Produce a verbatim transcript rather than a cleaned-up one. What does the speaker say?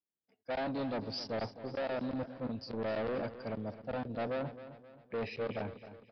Kandi ndagusaba kuba n'umukunzi wawe akaramata ndaba préférant.